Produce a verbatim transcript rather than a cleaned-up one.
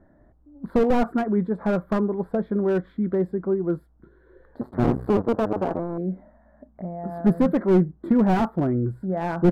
So last night we just had a fun little session where she basically was just trying to sleep with everybody. And specifically two halflings. Yeah.